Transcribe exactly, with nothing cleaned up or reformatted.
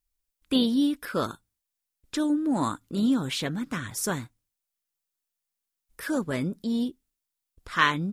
第一课，周末你有什么打算？课文一，谈